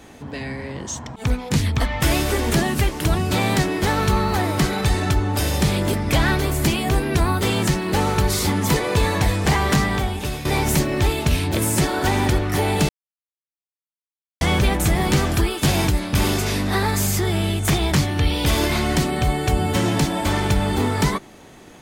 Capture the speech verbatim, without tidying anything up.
Embarrassed.